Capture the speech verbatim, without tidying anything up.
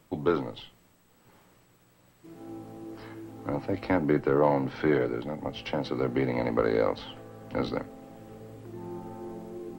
business. Well, if they can't beat their own fear, there's not much chance of their beating anybody else, is there?